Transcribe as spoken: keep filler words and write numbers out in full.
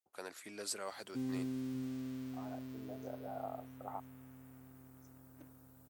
وكان الفيل الازرق واحد واتنين. على الفيل الازرق ده الصراحه